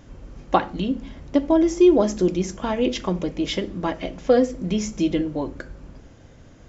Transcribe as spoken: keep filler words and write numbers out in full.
Partly, the policy was to discourage competition, but at first this didn't work.